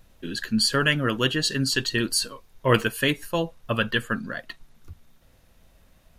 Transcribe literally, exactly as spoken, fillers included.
concerning religious institutes or the faithful of a different rite.